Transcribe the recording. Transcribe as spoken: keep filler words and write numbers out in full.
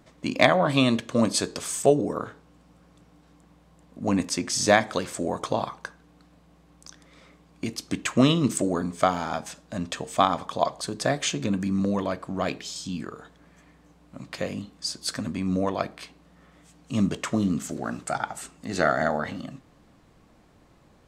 The hour hand points at the four when it's exactly four o'clock. It's between four and five until five o'clock. So it's actually going to be more like right here. Okay, so it's going to be more like in between four and five is our hour hand.